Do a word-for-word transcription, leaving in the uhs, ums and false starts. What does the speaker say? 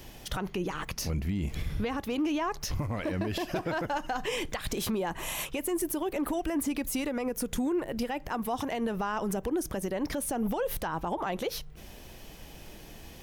Strand gejagt. Und wie? Wer hat wen gejagt? Er mich. Dachte ich mir. Jetzt sind Sie zurück in Koblenz. Hier gibt es jede Menge zu tun. Direkt am Wochenende war unser Bundespräsident Christian Wulff da. Warum eigentlich?